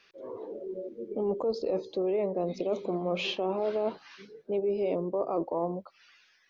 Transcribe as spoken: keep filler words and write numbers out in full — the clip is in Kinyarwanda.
umukozi afite uburenganzira ku mushahara n ibihembo agombwa